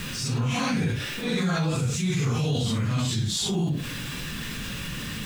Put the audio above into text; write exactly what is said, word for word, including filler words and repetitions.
So we're trying to figure out what the future holds when it comes to school